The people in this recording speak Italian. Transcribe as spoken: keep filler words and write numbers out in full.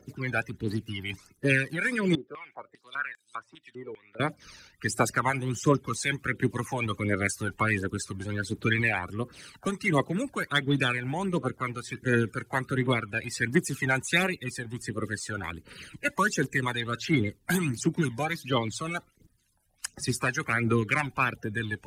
alcuni dati positivi. Eh, il Regno Unito, in particolare la City di Londra, che sta scavando un solco sempre più profondo con il resto del paese, questo bisogna sottolinearlo, continua comunque a guidare il mondo per quanto, si, eh, per quanto riguarda i servizi finanziari e i servizi professionali. E poi c'è il tema dei vaccini, su cui Boris Johnson si sta giocando gran parte delle